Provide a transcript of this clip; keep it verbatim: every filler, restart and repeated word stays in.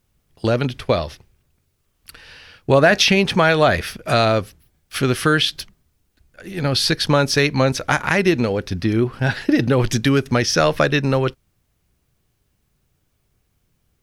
eleven to twelve. Well, that changed my life. Uh, for the first, you know, six months, eight months, I, I didn't know what to do. I didn't know what to do with myself. I didn't know what